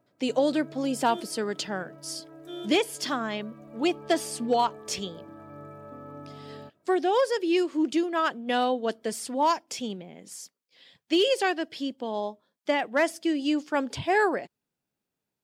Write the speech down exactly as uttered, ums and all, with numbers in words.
The older police officer returns, this time with the SWAT team. For those of you who do not know what the SWAT team is, these are the people that rescue you from terrorists.